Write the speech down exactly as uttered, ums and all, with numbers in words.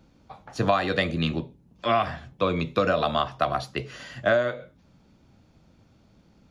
se vaan jotenkin niinku, ah, toimi todella mahtavasti. Öö,